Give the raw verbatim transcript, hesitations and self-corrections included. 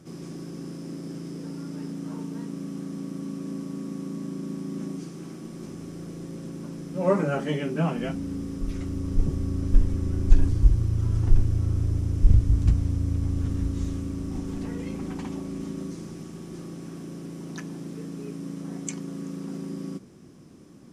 Oh, I can't get him down yet.